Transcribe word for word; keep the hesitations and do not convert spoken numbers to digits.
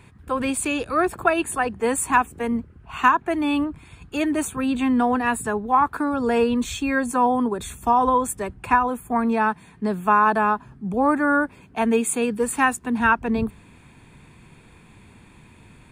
Though they say earthquakes like this have been happening in this region known as the Walker Lane Shear Zone, which follows the California-Nevada border. And they say this has been happening